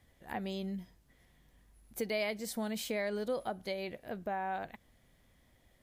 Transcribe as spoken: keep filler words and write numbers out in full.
I mean, today I just want to share a little update about